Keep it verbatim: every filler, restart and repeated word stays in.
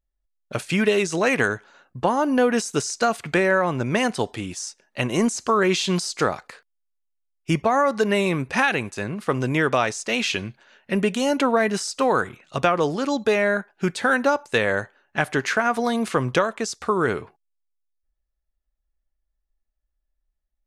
A few days later, Bond noticed the stuffed bear on the mantelpiece, and inspiration struck. He borrowed the name Paddington from the nearby station and began to write a story about a little bear who turned up there after traveling from darkest Peru.